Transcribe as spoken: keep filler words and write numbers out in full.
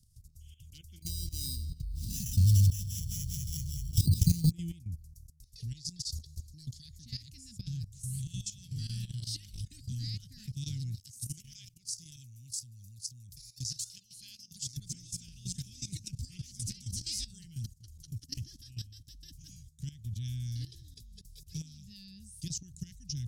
Guess where Cracker Jack